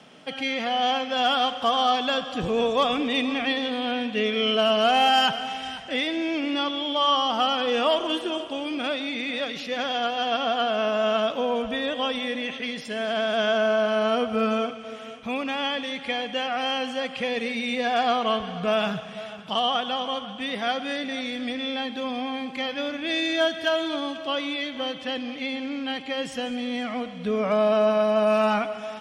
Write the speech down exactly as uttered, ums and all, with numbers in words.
هذا قالت هو من عند الله إن الله يرزق من يشاء بغير حساب. هنالك دعا زكريا ربه قال رب هب لي من لدنك ذرية طيبة إنك سميع الدعاء.